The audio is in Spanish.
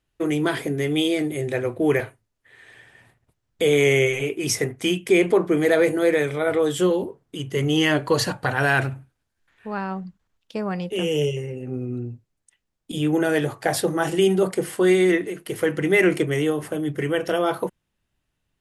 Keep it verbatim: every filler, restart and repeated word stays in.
una imagen de mí en, en la locura. Eh, y sentí que por primera vez no era el raro yo y tenía cosas para dar. Wow, qué bonito. Eh, y uno de los casos más lindos que fue, que fue el primero, el que me dio, fue mi primer trabajo,